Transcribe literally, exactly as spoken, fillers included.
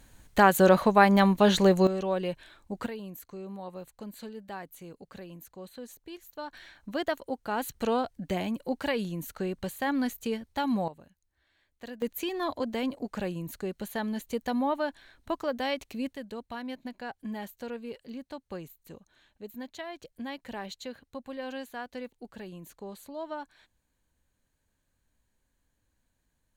та з урахуванням важливої ролі української мови в консолідації українського суспільства видав указ про День української писемності та мови. Традиційно у День української писемності та мови покладають квіти до пам'ятника Несторові Літописцю, відзначають найкращих популяризаторів українського слова